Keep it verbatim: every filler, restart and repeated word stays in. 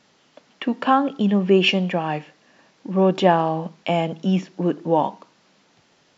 Tukang Innovation Drive Rochdale and Eastwood Walk